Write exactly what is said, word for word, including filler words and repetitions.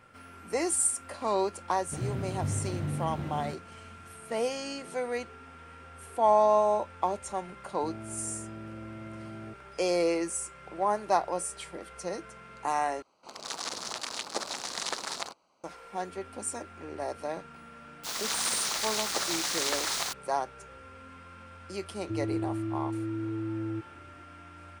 This coat, as you may have seen from my favorite fall autumn coats, is one that was thrifted and one hundred percent leather. It's full of details that you can't get enough of.